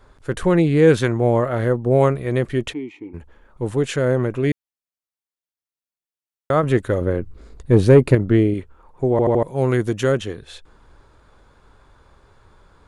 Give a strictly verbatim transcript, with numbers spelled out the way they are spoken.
For twenty years and more I have borne an imputation, of which I am at least the object of it, as they can be who are only the judges.